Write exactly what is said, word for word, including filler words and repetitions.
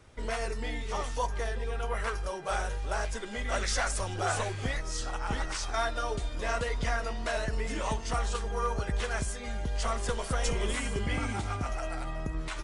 Mad at me, uh, fuck that nigga never hurt nobody. Lied to the media, like they shot somebody. So bitch, bitch, I know, now they kinda mad at me. I'm trying to show the world what they cannot see. Trying to tell my fans to believe in me.